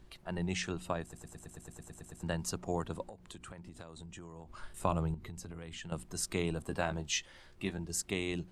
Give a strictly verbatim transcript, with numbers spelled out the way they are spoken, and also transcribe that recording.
an initial five and then support of up to twenty thousand euro following consideration of the scale of the damage. Given the scale